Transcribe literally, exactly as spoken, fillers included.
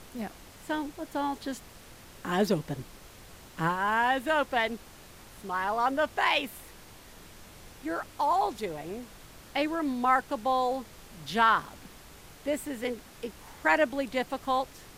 Yeah. So let's all just eyes open. Eyes open. Smile on the face. You're all doing a remarkable job. This is an incredibly difficult